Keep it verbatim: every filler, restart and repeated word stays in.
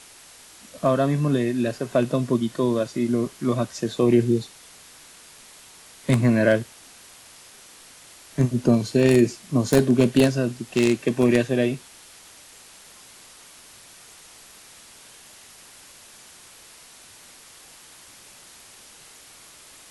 ahora mismo le, le hace falta un poquito así lo, los accesorios y eso, en general. Entonces, no sé, ¿tú qué piensas? ¿Qué, qué podría hacer ahí?